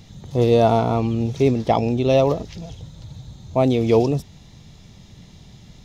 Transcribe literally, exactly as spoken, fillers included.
Thì à, khi mình trồng dưa leo đó, qua nhiều vụ nó